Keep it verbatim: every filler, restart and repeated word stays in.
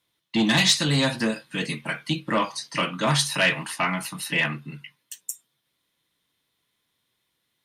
Dy nijssteleafde wurdt yn praktyk brocht troch it gastfrij ûntfangen fan frjemden.